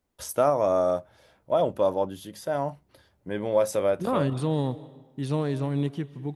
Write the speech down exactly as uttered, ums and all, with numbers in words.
Star, euh, ouais, on peut avoir du succès, hein. Mais bon, ouais, ça va être. Non, euh, ils ont, ils ont, ils ont une équipe beaucoup